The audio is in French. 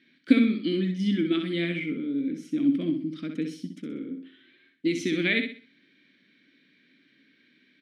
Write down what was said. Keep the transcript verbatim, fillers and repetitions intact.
Comme on le dit, le mariage, euh, c'est un peu un contrat tacite. Euh, et c'est vrai